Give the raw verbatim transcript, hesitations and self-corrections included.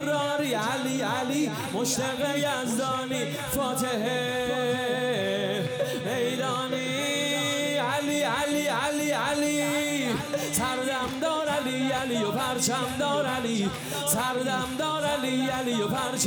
علی علی مشتاق یزدانی فاتحه میدانی علی علی علی علی سردم دار علی علی و پرچم دار علی سردم دار علی علی و پرچم